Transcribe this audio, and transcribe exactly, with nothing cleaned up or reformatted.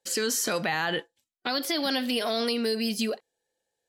It was so bad. I would say one of the only movies you